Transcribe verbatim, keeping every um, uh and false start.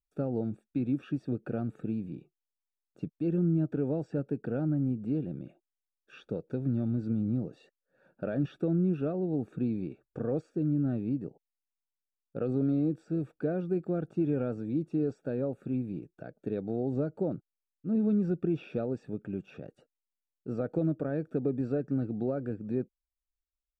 столом, вперившись в экран Фриви. Теперь он не отрывался от экрана неделями. Что-то в нем изменилось. Раньше-то он не жаловал Фриви, просто ненавидел. Разумеется, в каждой квартире развития стоял Фриви, так требовал закон, но его не запрещалось выключать. Законопроект об обязательных благах две